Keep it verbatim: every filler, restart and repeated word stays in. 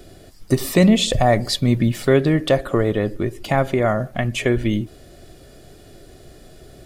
The finished eggs may be further decorated with caviar, anchovy.